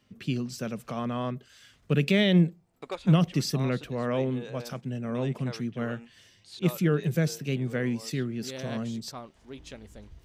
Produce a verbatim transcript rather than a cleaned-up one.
appeals that have gone on. But again, not dissimilar to our own, what's happened in our own country, where if you're investigating very serious yeah, crimes, can't reach anything.